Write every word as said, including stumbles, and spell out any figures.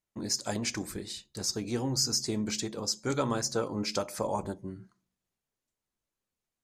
Die Verwaltung ist einstufig, das Regierungssystem besteht aus Bürgermeister und Stadtverordneten.